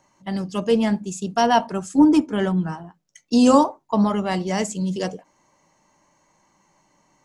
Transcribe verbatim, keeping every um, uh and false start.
la neutropenia anticipada, profunda y prolongada, y o comorbilidades significativas.